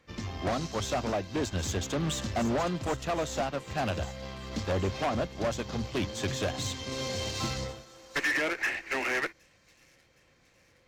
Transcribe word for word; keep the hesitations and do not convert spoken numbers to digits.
one for satellite business systems, and one for Telesat of Canada. Their deployment was a complete success. Did you get it? You don't have it?